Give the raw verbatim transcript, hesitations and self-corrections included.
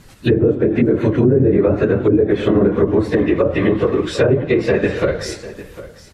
Le prospettive future derivate da quelle che sono le proposte in dibattimento a Bruxelles e i side effects.